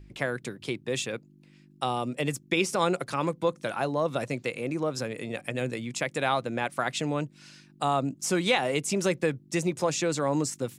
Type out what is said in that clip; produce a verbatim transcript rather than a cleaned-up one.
character, Kate Bishop. Um, and it's based on a comic book that I love. I think that Andy loves. I, I know that you checked it out, the Matt Fraction one. Um, so yeah, it seems like the Disney Plus shows are almost the